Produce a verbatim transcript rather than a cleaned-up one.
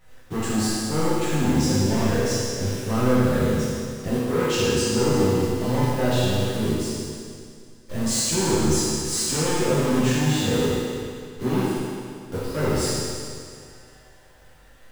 which was full of trees and waters, and flower gardens, and orchards loaded with all fashioned fruits, and streams strewed over the tree shade, Ruth, the place